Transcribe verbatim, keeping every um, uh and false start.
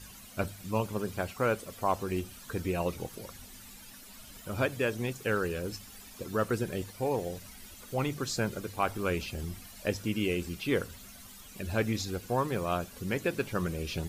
of loan comes in cash credits a property could be eligible for. Now, H U D designates areas that represent a total twenty percent of the population as D D As each year, and H U D uses a formula to make that determination